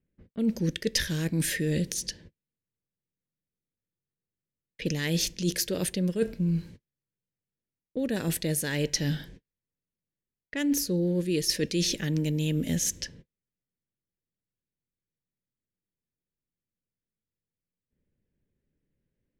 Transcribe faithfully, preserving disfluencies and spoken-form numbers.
und gut getragen fühlst. Vielleicht liegst du auf dem Rücken oder auf der Seite, ganz so, wie es für dich angenehm ist.